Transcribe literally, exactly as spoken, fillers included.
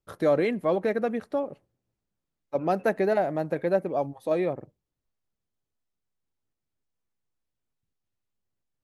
اختيارين فهو كده كده بيختار. طب ما انت كده ما انت كده هتبقى مسير.